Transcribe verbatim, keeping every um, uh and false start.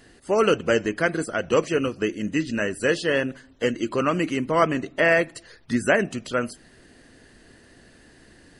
followed by the country's adoption of the Indigenization and Economic Empowerment Act, designed to transform